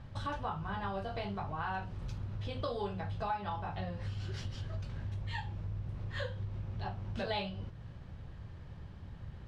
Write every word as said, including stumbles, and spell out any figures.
คาดหวังมากนะว่าจะเป็นแบบว่าพี่ตูนกับพี่ก้อยเนาะแบบเออแบบเพลง